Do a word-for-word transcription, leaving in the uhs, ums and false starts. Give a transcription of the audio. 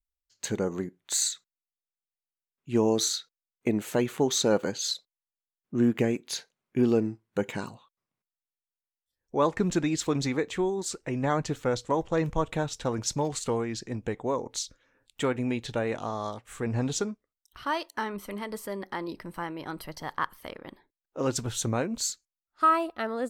to the roots. Yours, in faithful service, Rugate Ulan Bakal. Welcome to These Flimsy Rituals, a narrative-first role-playing podcast telling small stories in big worlds. Joining me today are Thrin Henderson. Hi, I'm Thrin Henderson, and you can find me on Twitter at Thayrin. Elizabeth Simones. Hi, I'm Elizabeth